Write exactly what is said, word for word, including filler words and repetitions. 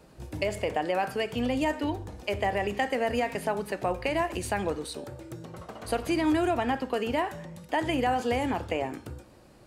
Beste talde batzuekin lehiatu eta errealitate berriak ezagutzeko aukera izango duzu. zortziehun euro banatuko dira talde irabazleen artean.